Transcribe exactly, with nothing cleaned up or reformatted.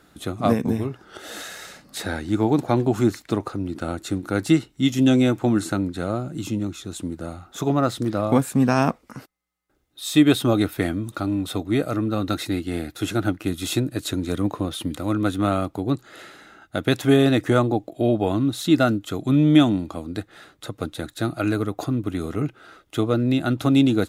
그렇죠. 앞곡을. 자, 이 곡은 광고 후에 듣도록 합니다. 지금까지 이준영의 보물상자 이준영 씨였습니다. 수고 많았습니다. 고맙습니다. 씨비에스 음악 에프엠 강서구의 아름다운 당신에게 두 시간 함께해 주신 애청자 여러분 고맙습니다. 오늘 마지막 곡은 베토벤의 교향곡 오 번 C단조 운명 가운데 첫 번째 악장 알레그로 콘 브리오를 조반니 안토니니가